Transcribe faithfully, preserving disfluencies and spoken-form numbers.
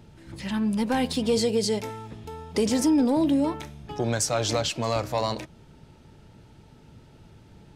Kerem ne belki gece gece? Delirdin mi? Ne oluyor? Bu mesajlaşmalar falan...